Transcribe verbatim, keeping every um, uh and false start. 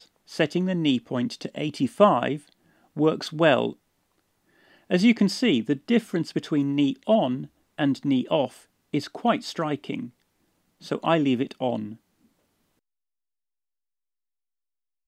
setting the knee point to eighty-five works well. As you can see, the difference between knee on and knee off is quite striking, so I leave it on.